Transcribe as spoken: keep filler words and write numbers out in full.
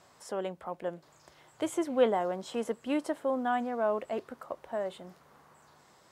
soiling problem. This is Willow, and she's a beautiful nine-year-old apricot Persian.